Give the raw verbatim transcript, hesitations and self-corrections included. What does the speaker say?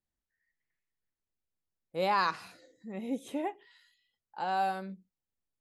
Ja, weet je. Um,